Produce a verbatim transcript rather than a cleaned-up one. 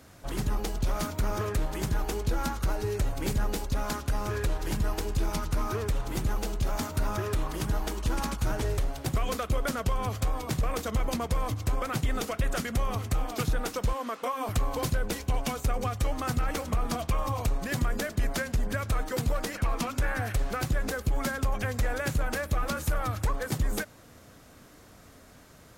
Mina mutaka, mina mutaka le, mina mutaka, mina mutaka, mina mutaka, mina mutaka le. Baronda toi ben d'abord, parle cha mabo mabo, bana ina toi eta bimo, Joshua na toi ba mako, ko baby oh oh sawa to manayo malo oh, ni manye bitendi bia ta kyongo ni alone, na tende fule lo engelesa ne balansa, excuse